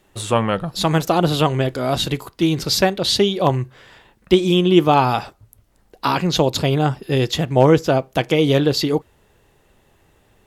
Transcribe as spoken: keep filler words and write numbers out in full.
sæson med at gøre. Som han startede sæsonen med at gøre, så det, det er interessant at se, om det egentlig var Arkansas-træner uh, Chad Morris, der, der gav Hjalte at sige, okay,